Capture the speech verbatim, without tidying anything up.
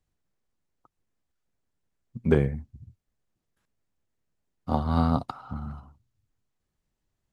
네. 아, 아,